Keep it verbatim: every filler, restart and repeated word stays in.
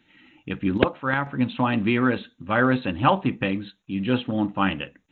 If you look for African swine virus, virus in healthy pigs, you just won't find it.